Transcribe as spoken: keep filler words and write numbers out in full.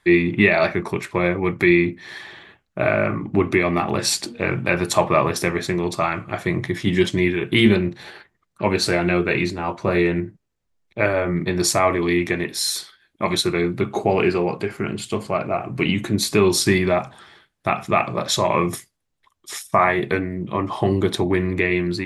be, yeah, like a clutch player would be um, would be on that list uh, at the top of that list every single time. I think if you just need it, even obviously, I know that he's now playing um, in the Saudi league, and it's obviously the the quality is a lot different and stuff like that. But you can still see that that that that sort of fight and on hunger to win games,